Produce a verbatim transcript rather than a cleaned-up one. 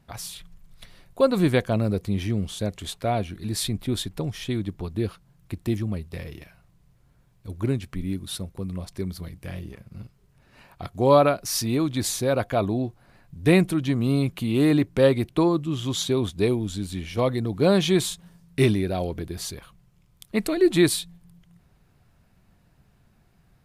Fácil. Quando Vivekananda atingiu um certo estágio, ele sentiu-se tão cheio de poder que teve uma ideia. O grande perigo são quando nós temos uma ideia, né? Agora, se eu disser a Kalu, dentro de mim, que ele pegue todos os seus deuses e jogue no Ganges, ele irá obedecer. Então ele disse,